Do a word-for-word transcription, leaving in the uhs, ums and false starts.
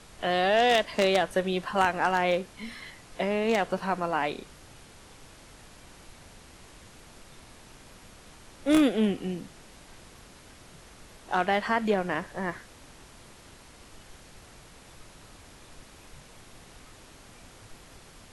เออเธออยากจะมีพลังอะไรเอออยากจะทำอะไรอืมอืมอืมเอาได้ธาตุเดียวนะอ่ะ